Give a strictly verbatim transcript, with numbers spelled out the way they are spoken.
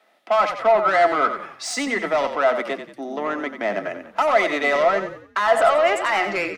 Posh programmer, senior developer advocate, Lauren McManaman. How are you today, Lauren? As always, I am doing